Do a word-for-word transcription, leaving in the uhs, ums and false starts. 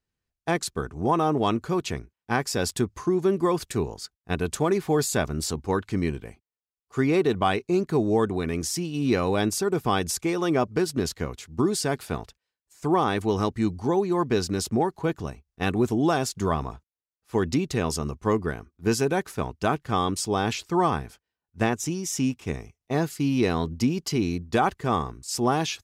expert one-on-one coaching, access to proven growth tools, and a twenty-four seven support community. Created by Inc award-winning C E O and certified Scaling Up business coach Bruce Eckfeldt, Thrive will help you grow your business more quickly and with less drama. For details on the program, visit eckfeldt.com slash thrive. That's E-C-K-F-E-L-D-T dot com slash